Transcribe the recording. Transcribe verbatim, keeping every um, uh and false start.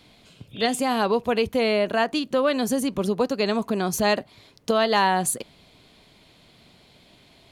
Gracias a vos por este ratito. Bueno, Ceci, por supuesto queremos conocer todas las